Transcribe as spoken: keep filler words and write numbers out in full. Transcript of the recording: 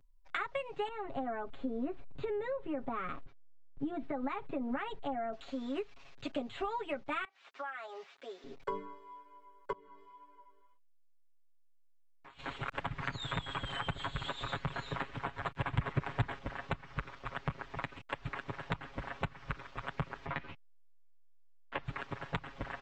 Up and down arrow keys to move your bat. Use the left and right arrow keys to control your bat's flying speed.